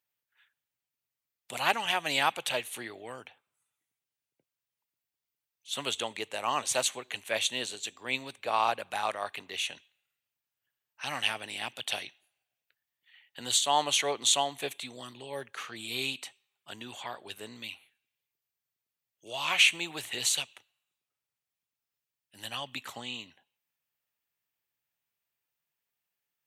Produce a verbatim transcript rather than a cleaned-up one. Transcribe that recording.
But I don't have any appetite for your word. Some of us don't get that honest. That's what confession is. It's agreeing with God about our condition. I don't have any appetite. And the psalmist wrote in Psalm fifty-one, Lord, create a new heart within me. Wash me with hyssop, and then I'll be clean.